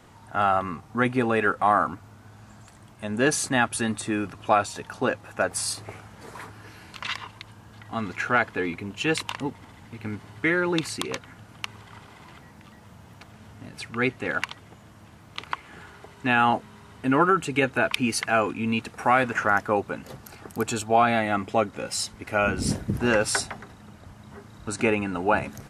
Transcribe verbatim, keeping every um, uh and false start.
um, regulator arm, and this snaps into the plastic clip that's on the track there. You can just, oh, you can barely see it. It's right there. Now, in order to get that piece out, you need to pry the track open, which is why I unplugged this, because this was getting in the way.